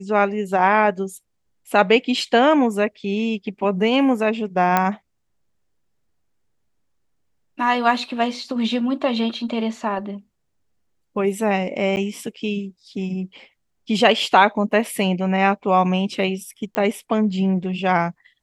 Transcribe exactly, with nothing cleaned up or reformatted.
visualizados, saber que estamos aqui, que podemos ajudar. Ah, eu acho que vai surgir muita gente interessada. Pois é, é isso que, que, que já está acontecendo, né? Atualmente é isso que está expandindo já.